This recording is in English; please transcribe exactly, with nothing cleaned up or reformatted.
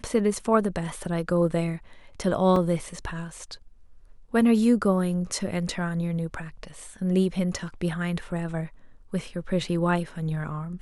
Perhaps it is for the best that I go there till all this is past. When are you going to enter on your new practice and leave Hintock behind forever with your pretty wife on your arm?